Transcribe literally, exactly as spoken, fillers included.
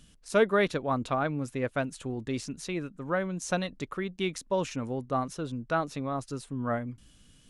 So great at one time was the offence to all decency that the Roman Senate decreed the expulsion of all dancers and dancing masters from Rome.